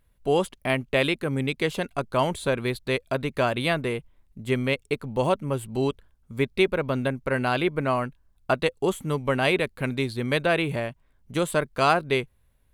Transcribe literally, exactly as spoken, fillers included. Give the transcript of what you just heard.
post and telecommunication accounts service ਦੇ ਅਧਿਕਾਰੀਆਂ ਦੇ ਜਿੰਮੇ ਇੱਕ ਬਹੁਤ ਮਜ਼ਬੂਤ ਵਿੱਤੀ ਪ੍ਰਬੰਧਨ ਪ੍ਰਣਾਲੀ ਬਣਾਉਣ ਅਤੇ ਉਸ ਨੂੰ ਬਣਾਈ ਰੱਖਣ ਦੀ ਜ਼ਿੰਮੇਦਾਰੀ ਹੈ, ਜੋ ਸਰਕਾਰ ਦੇ